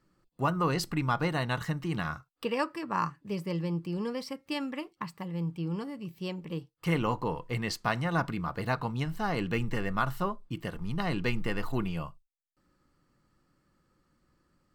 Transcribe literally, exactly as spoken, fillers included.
¿Cuándo es primavera en Argentina? Creo que va desde el veintiuno de septiembre hasta el veintiuno de diciembre. ¡Qué loco! En España la primavera comienza el veinte de marzo y termina el veinte de junio.